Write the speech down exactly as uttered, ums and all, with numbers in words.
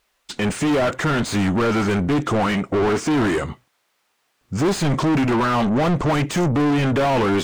in fiat currency rather than Bitcoin or Ethereum. This included around one point two billion dollars